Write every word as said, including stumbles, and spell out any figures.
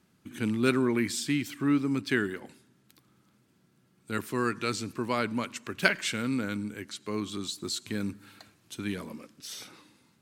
You can literally see through the material. Therefore, it doesn't provide much protection and exposes the skin to the elements.